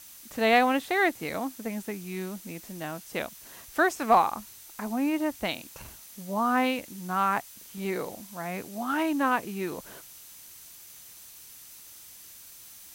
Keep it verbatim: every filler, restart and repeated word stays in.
today I want to share with you the things that you need to know too. First of all, I want you to think, why not you, right? Why not you?